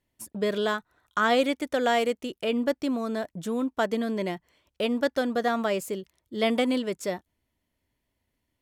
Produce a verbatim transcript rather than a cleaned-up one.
Birla ആയിരത്തിതൊള്ളായിരത്തിഎൺപത്തിമൂന്ന് June പതിനൊന്നിന് എൺപത്തൊൻപതാം വയസ്സിൽ ലണ്ടനിൽ വെച്ച്